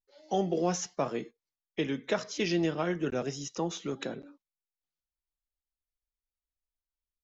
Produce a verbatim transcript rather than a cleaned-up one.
Ambroise Paré est le quartier général de la résistance locale.